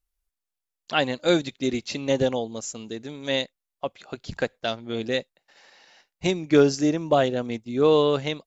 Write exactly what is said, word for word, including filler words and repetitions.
Aynen, övdükleri için neden olmasın dedim ve hak- hakikaten böyle hem gözlerim bayram ediyor hem